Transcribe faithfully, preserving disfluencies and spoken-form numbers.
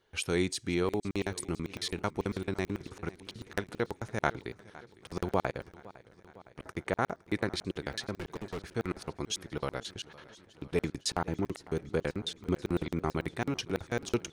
Στο έιτς μπι ο μια αστυνομική σειρά που έμελε να είναι διαφορετική και καλύτερη από κάθε άλλη, το The Wire. Πρακτικά ήταν η συνεργασία μερικών κορυφαίων ανθρώπων της τηλεόρασης, του David Simon και του Ed Burns, με τον Ελληνοαμερικάνο συγγραφέα George